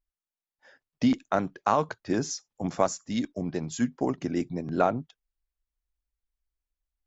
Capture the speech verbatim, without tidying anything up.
Die Antarktis umfasst die um den Südpol gelegenen Land